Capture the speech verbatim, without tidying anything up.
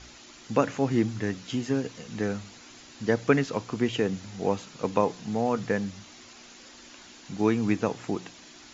But for him, the the Japanese occupation was about more than going without food.